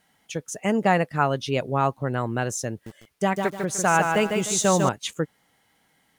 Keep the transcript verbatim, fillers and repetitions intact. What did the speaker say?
and Gynecology at Weill Cornell Medicine. Doctor Prasad, thank you so much for